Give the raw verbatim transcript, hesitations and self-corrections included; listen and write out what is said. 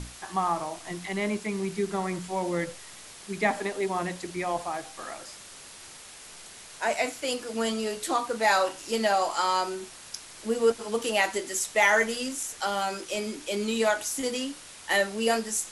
model. And, and anything we do going forward, we definitely want it to be all five boroughs. I, I think when you talk about, you know, um, we were looking at the disparities um, in, in New York City, and we understand